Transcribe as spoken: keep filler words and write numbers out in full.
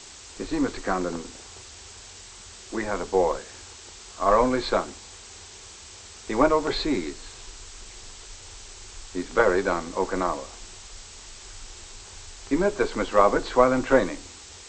You see, Mister Condon, we had a boy, our only son. He went overseas. He's buried on Okinawa. He met this Miss Roberts while in training.